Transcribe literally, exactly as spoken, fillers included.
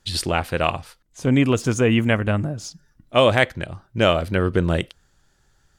just laugh it off. So needless to say, you've never done this. Oh, heck no. No, I've never been like,